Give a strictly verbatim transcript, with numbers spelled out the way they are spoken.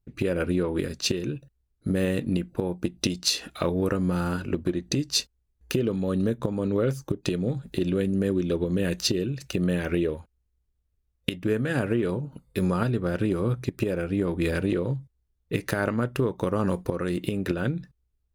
pyeraryo wiye acel me nipo pi tic aura ma lubiri tic ki lumony me Commonwealth kutimo i lweny me wi lobo me acel ki me aryo. I dwe me aryo i mwaka alip aryo ki pyeraryo wiye aryo i kare ma tuo korona oporo i England,